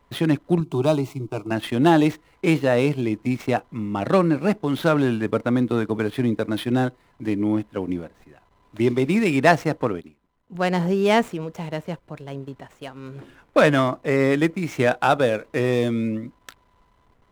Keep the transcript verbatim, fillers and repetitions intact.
Culturales Internacionales. Ella es Leticia Marrone, responsable del Departamento de Cooperación Internacional de nuestra universidad. Bienvenida y gracias por venir. Buenos días y muchas gracias por la invitación. Bueno, eh, Leticia, a ver, eh,